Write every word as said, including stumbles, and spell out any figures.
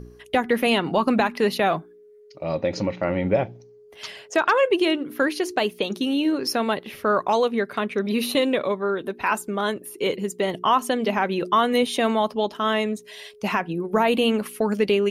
Doctor Pham, welcome back to the show. Uh, thanks so much for having me back. So I want to begin first just by thanking you so much for all of your contribution over the past months. It has been awesome to have you on this show multiple times, to have you writing for the Daily